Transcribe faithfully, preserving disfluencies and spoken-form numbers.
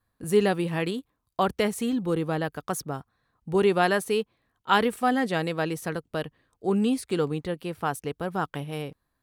ضلع وہاڑی اور تحصیل بوریوالہ کا قصبہ بوریوالہ سے عارفوالہ جانے والی سڑک پر انیس کلومیٹر کے فاصلے پر واقع ہے ۔